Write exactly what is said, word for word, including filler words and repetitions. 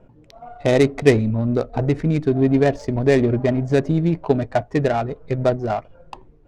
Eric Raymond ha definito due diversi modelli organizzativi come cattedrale e bazar.